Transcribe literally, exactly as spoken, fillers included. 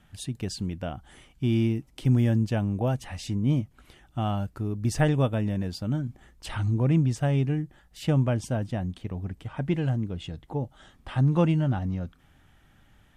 수 있겠습니다. 이 김 위원장과 자신이 아, 그 미사일과 관련해서는 장거리 미사일을 시험 발사하지 않기로 그렇게 합의를 한 것이었고 단거리는 아니었고